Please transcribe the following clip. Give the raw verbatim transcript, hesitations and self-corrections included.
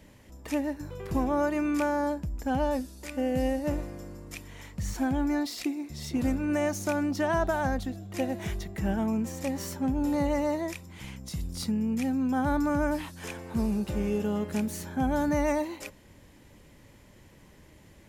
돼버린 닿을 때 살며시 시린 내 손 잡아줄 때 차가운 세상에 지친 내 맘을 온기로 감싸네.